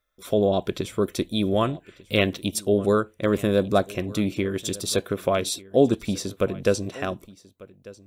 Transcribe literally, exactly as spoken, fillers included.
follow up, it is rook to e one, and it's over. Everything that black can do here is just to sacrifice all the pieces, but it doesn't help.